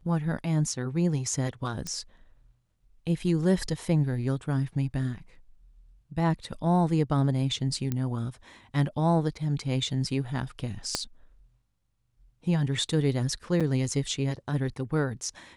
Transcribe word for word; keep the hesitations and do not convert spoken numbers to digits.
What her answer really said was, "If you lift a finger, you'll drive me back. Back to all the abominations you know of, and all the temptations you half guess." He understood it as clearly as if she had uttered the words.